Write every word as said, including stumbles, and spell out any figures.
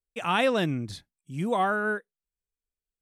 Island, you are